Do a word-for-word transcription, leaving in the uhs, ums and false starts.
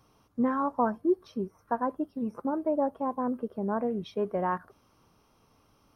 نه آقا هیچ چیز، فقط یک ریسمان پیدا کردم که کنار ریشه درخت بود.